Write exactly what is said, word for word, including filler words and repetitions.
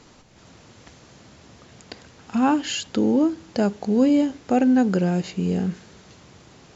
а что такое порнография